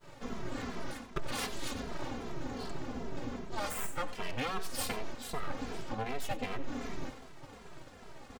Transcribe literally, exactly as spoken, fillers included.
Okay, here's the same side. What is again?